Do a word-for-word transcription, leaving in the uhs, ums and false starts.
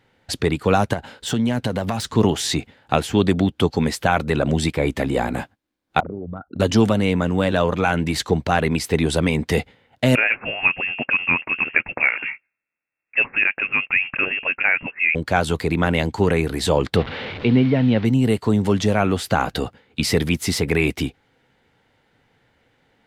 spericolata sognata da Vasco Rossi al suo debutto come star della musica italiana. A Roma, la giovane Emanuela Orlandi scompare misteriosamente. Era un caso che rimane ancora irrisolto e negli anni a venire coinvolgerà lo Stato, i servizi segreti,